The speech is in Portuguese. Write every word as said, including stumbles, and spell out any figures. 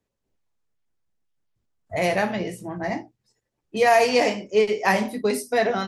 Era mesmo, né? E aí a, a gente ficou esperando